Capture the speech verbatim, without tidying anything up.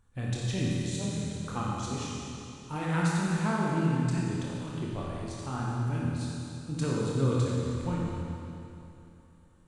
And to change the subject of conversation, I asked him how he intended to occupy his time in Venice until his military appointment.